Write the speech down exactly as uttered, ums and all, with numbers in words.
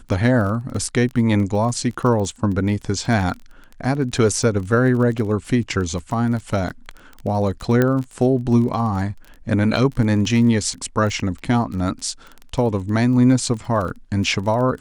The hair, escaping in glossy curls from beneath his hat, added to a set of very regular features a fine effect, while a clear, full blue eye and an open, ingenuous expression of countenance told of manliness of heart and chivalric